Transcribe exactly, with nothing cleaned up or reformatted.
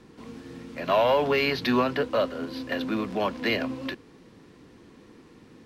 and always do unto others as we would want them to.